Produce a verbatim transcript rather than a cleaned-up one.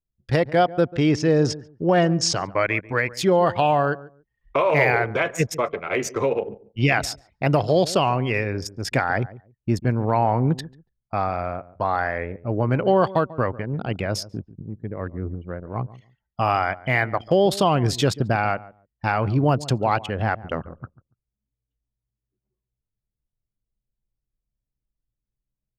pick up the pieces when somebody breaks your heart. Oh, and that's it's fucking ice cold. Yes. And the whole song is this guy, he's been wronged uh, by a woman or heartbroken, I guess. You could argue who's right or wrong. Uh, and the whole song is just about how he wants to watch it happen to her.